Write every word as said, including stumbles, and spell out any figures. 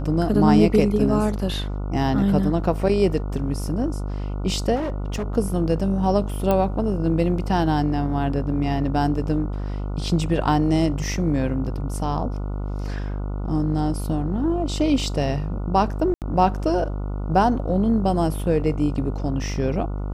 Kadını Kadının manyak bir bildiği ettiniz. vardır. Yani Aynen. kadına kafayı yedirttirmişsiniz. İşte çok kızdım, dedim hala kusura bakma da dedim, benim bir tane annem var dedim, yani ben dedim ikinci bir anne düşünmüyorum dedim, sağ ol. Ondan sonra şey işte baktım baktı ben onun bana söylediği gibi konuşuyorum.